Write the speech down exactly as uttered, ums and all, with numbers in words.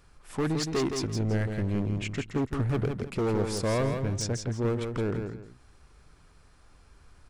Forty states of the American Union strictly prohibit the killing of song and insectivorous birds.